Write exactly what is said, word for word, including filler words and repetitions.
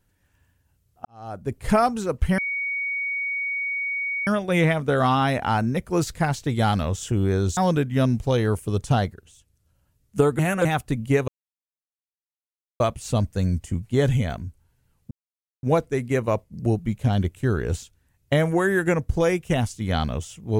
Uh, the Cubs apparently have their eye on Nicholas Castellanos, who is a talented young player for the Tigers. They're going to have to give up something to get him. What they give up will be kind of curious. And where you're going to play Castellanos will